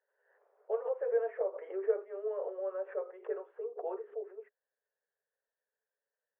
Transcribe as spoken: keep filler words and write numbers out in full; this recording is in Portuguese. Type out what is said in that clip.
Quando você vê na Shopee, eu já vi uma, uma na Shopee que eram cem cores por vinte.